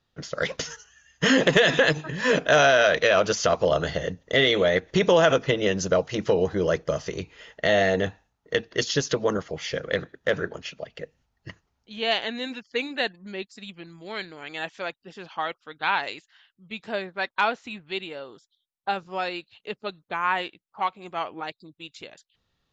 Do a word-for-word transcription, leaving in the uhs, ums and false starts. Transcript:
I'm sorry. uh, yeah, I'll just stop while I'm ahead. Anyway, people have opinions about people who like Buffy, and it, it's just a wonderful show. Every, everyone should like it. Yeah, and then the thing that makes it even more annoying, and I feel like this is hard for guys, because like I'll see videos of like if a guy talking about liking B T S.